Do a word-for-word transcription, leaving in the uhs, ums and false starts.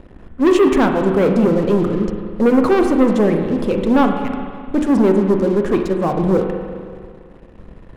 Richard travelled a great deal in England, and in the course of his journey he came to Nottingham, which was near the woodland retreat of Robin Hood.